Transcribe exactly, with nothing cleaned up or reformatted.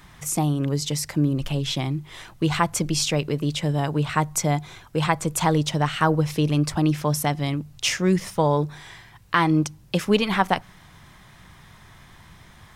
saying was just communication. We had to be straight with each other. We had to we had to tell each other how we're feeling twenty-four seven, truthful. And if we didn't have that